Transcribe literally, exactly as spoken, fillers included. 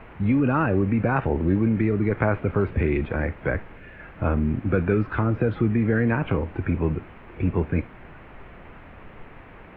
you and I would be baffled. We wouldn't be able to get past the first page, I expect. Um, but those concepts would be very natural to people. People think